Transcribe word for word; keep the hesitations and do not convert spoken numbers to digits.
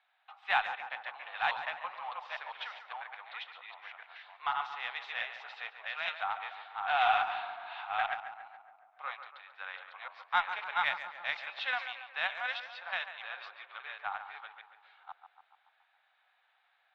Spaziale, ripeto, è qualcuno semplicemente perché è un disco di ritmica, ma se avesse se in realtà probabilmente utilizzerei il tuo, anche perché è sinceramente una recensione di verità.